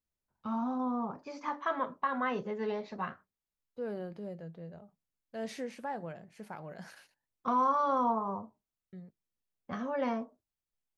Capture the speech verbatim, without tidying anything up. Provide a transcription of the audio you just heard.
哦，就是他爸妈爸妈也在这边是吧？对的，对的，对的。呃，是是外国人，是法国人。哦，嗯。然后嘞？